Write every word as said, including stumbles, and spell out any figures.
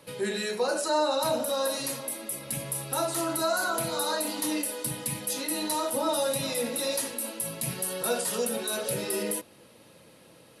Hülifazari Hazurdaki Çinin afali Hazurdaki